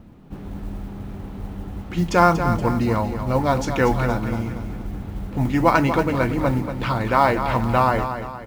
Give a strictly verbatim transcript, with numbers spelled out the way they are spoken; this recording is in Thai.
พี่จ้างผมคนเดียวแล้วงานสเกลขนาดนี้ผมคิดว่าอันนี้ก็เป็นอะไรที่มันถ่ายได้ทำได้